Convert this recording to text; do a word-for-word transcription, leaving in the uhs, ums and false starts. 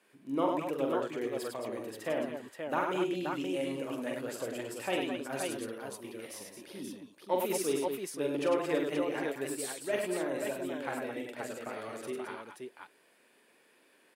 not be delivered during this parliamentary term, that may be the end of Nicola Sturgeon's time as leader of the S N P. Obviously, Obviously the majority of indie activists recognise that the pandemic has a priority.